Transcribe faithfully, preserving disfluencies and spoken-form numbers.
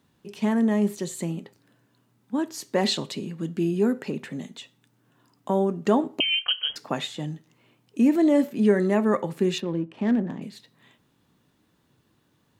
canonized a saint, what specialty would be your patronage? Oh, don't this question, even if you're never officially canonized.